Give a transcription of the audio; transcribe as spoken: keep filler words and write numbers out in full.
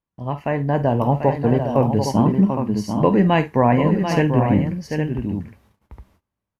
Rafael Nadal remporte l'épreuve de simple, Bob et Mike Bryan celle de double.